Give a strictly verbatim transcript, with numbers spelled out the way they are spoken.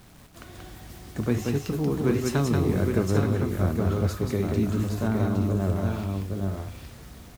Gobeithio dy fod wedi talu ar gyfer y cyfan achos fe gei di ddod yn arall.